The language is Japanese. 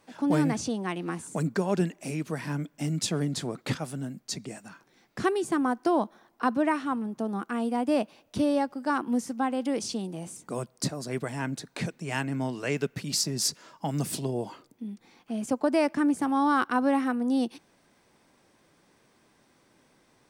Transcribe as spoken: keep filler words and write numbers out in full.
このようなシーンがあります。When God and Abraham enter into a covenant together. 神様とアブラハムとの間で契約が結ばれるシーンです。God tells Abraham to cut the animal, lay the pieces on the floor. うんえー、そこで神様はアブラハムに